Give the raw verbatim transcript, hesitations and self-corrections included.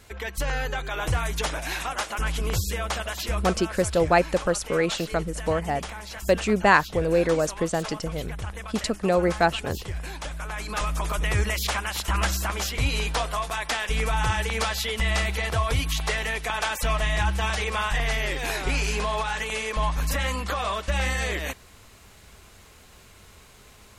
Monte Cristo wiped the perspiration from his forehead, but drew back when the waiter was presented to him. He took no refreshment.